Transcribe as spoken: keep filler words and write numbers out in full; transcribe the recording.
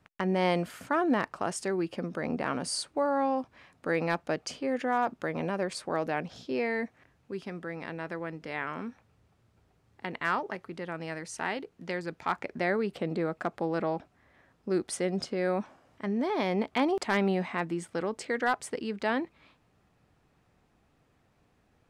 And then from that cluster, we can bring down a swirl, bring up a teardrop, bring another swirl down here. We can bring another one down and out like we did on the other side. There's a pocket there we can do a couple little loops into. And then anytime you have these little teardrops that you've done,